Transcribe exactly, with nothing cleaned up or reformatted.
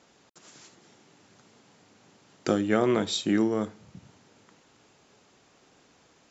таяна сила